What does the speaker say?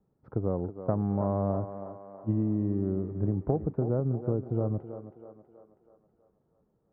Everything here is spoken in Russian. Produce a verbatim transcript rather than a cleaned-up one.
сказал. Там а, и Dream Pop, это, да, называется жанр.